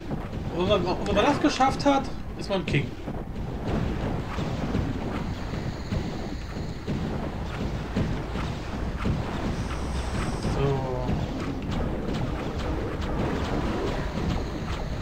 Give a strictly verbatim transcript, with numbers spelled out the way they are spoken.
Und wenn man, wenn man das geschafft hat, ist man King.